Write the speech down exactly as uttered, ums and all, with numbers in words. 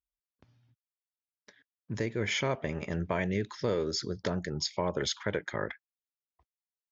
They go shopping and buy new clothes with Duncan's father's credit card.